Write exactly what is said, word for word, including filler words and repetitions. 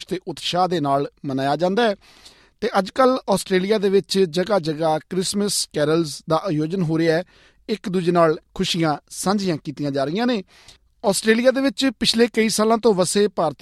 ਤੇ ਉਤਸ਼ਾਹ ਦੇ ਨਾਲ ਮਨਾਇਆ ਜਾਂਦਾ ਹੈ। ਅਤੇ ਅੱਜ ਕੱਲ੍ਹ ਆਸਟ੍ਰੇਲੀਆ ਦੇ ਵਿੱਚ ਜਗ੍ਹਾ ਜਗ੍ਹਾ ਕ੍ਰਿਸਮਸ ਕੈਰਲਸ ਦਾ ਆਯੋਜਨ ਹੋ ਰਿਹਾ ਹੈ। ਇੱਕ ਦੂਜੇ ਨਾਲ ਖੁਸ਼ੀਆਂ ਸਾਂਝੀਆਂ ਕੀਤੀਆਂ ਜਾ ਰਹੀਆਂ ਨੇ। ਆਸਟ੍ਰੇਲੀਆ ਦੇ ਵਿੱਚ ਪਿਛਲੇ ਕਈ ਸਾਲਾਂ ਤੋਂ ਵਸੇ ਭਾਰਤੀ